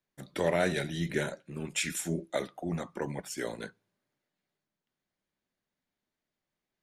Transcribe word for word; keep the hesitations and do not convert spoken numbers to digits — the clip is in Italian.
Toraja Liga non ci fu alcuna promozione.